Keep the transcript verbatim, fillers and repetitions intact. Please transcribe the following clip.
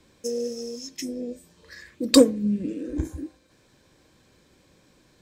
咚。